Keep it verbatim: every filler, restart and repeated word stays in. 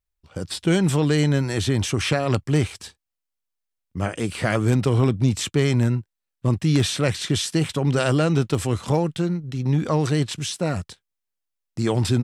Het steun verlenen is een sociale plicht. Maar ik ga winterhulp niet spenen, want die is slechts gesticht om de ellende te vergroten die nu al reeds bestaat, die ons in